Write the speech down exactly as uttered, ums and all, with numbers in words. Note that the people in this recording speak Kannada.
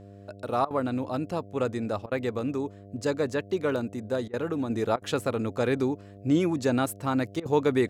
ರಾವಣನು ಅಂತಃಪುರದಿಂದ ಹೊರಗೆ ಬಂದು ಜಗಜಟ್ಟಿಗಳಂತಿದ್ದ ಎರಡು ಮಂದಿ ರಾಕ್ಷಸರನ್ನು ಕರೆದು ನೀವು ಜನಸ್ಥಾನಕ್ಕೆ ಹೋಗಬೇಕು.